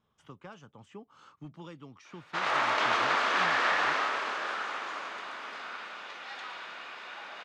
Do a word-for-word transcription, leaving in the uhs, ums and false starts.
Stockage, attention, vous pourrez donc chauffer